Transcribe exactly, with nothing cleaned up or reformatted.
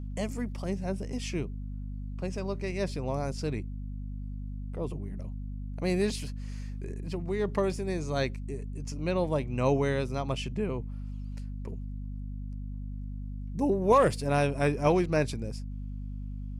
Every place has an issue. Place I look at yesterday, Long Island City. Girl's a weirdo. I mean, it's just, it's a weird person. Is like it's in the middle of like nowhere. There's not much to do. Boom. The worst, and I I always mention this.